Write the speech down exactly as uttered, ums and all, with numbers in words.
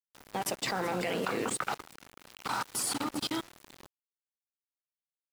That's a term I'm going to use. So, yeah.